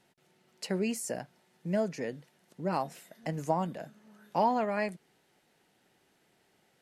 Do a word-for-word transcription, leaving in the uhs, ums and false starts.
Teresa, Mildred, Ralph, and Vonda all arrive